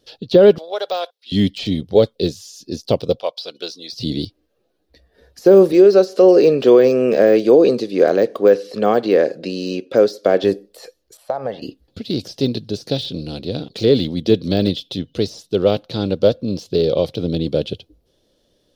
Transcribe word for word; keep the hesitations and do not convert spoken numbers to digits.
Jared, what about YouTube? What is, is Top of the Pops on BizNews T V? So viewers are still enjoying uh, your interview, Alec, with Nadia, the post-budget summary. Pretty extended discussion, Nadia. Clearly, we did manage to press the right kind of buttons there after the mini-budget.